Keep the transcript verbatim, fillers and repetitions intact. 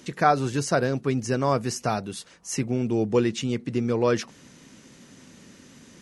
de casos de sarampo em dezenove estados, segundo o boletim epidemiológico